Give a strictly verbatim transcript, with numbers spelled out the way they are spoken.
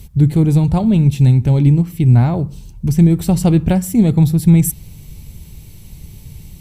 do que horizontalmente, né? Então ali no final, você meio que só sobe pra cima, é como se fosse uma